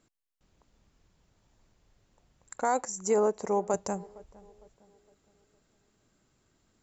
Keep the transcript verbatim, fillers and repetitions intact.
как сделать робота